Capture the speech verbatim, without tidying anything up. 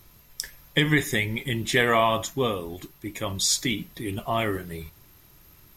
Everything in Gerard's world becomes steeped in irony.